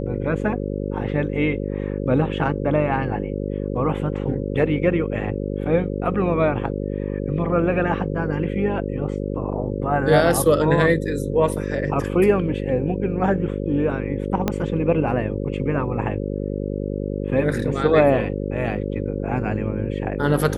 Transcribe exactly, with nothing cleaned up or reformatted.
المدرسة عشان ايه؟ ما اروحش حد الاقي قاعد عليه، واروح فاتحه جري جري وقاعد، فاهم؟ قبل ما اغير حد. المرة اللي اجي الاقي حد قاعد عليه فيها يا اسطى اقعد بقى اللي يا انا أسوأ غلطان. نهاية أسبوع في حياتك. حرفيا مش قادر، ممكن الواحد يف- يعني يفتحه بس عشان يبرد عليا، ما كنتش بيلعب ولا حاجة، فاهم؟ رخم بس هو عليك قاعد أوي. قاعد كده قاعد عليه ما بيعملش حاجة. أنا